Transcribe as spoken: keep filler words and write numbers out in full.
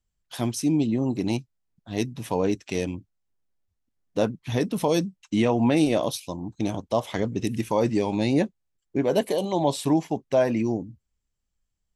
خمسين مليون جنيه هيدوا فوائد كام؟ ده هيدوا فوائد يومية أصلا، ممكن يحطها في حاجات بتدي فوائد يومية، ويبقى ده كأنه مصروفه بتاع اليوم.